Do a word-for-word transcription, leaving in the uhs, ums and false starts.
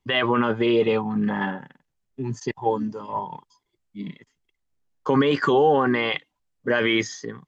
devono avere un, un secondo, sì, sì. Come icone, bravissimo.